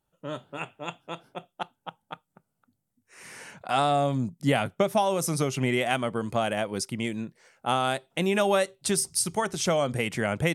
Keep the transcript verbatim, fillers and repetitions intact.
um, yeah, but follow us on social media at My Bourbon Pod, at Whiskey Mutant. Uh, and you know what? Just support the show on Patreon.